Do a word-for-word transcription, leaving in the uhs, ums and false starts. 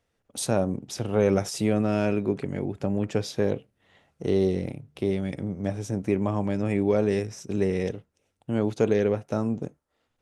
O sea, se relaciona a algo que me gusta mucho hacer, eh, que me, me hace sentir más o menos igual, es leer. Me gusta leer bastante.